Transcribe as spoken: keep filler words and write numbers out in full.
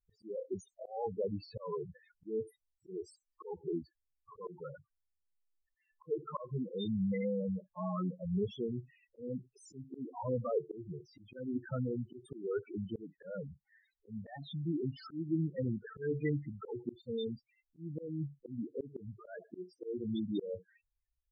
is already showing with this Copley program. Clay calls him a man on a mission and simply all about business. He's ready to come in, get to work, and get it done. And that should be intriguing and encouraging to Gophers fans, even in the open practice, social media,